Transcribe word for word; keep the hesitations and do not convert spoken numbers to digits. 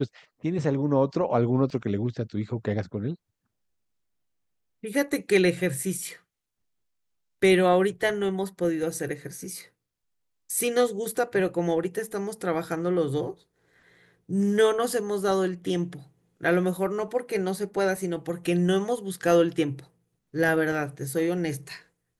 Entonces, ¿tienes algún otro o algún otro que le guste a tu hijo que hagas con él? Fíjate que el ejercicio, pero ahorita no hemos podido hacer ejercicio. Sí nos gusta, pero como ahorita estamos trabajando los dos, no nos hemos dado el tiempo. A lo mejor no porque no se pueda, sino porque no hemos buscado el tiempo. La verdad, te soy honesta.